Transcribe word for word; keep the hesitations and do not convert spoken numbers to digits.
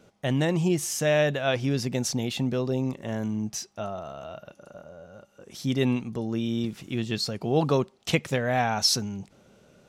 And then he said uh, he was against nation building, and uh, he didn't believe. He was just like, well, we'll go kick their ass and